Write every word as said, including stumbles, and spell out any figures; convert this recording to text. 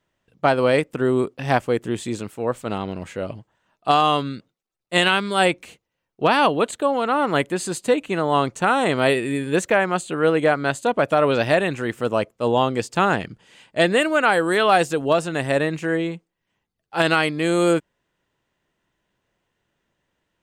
by the way, through halfway through season four. Phenomenal show. Um, and I'm like, wow, what's going on? Like, this is taking a long time. I This guy must have really got messed up. I thought it was a head injury for, like, the longest time. And then when I realized it wasn't a head injury, and I knew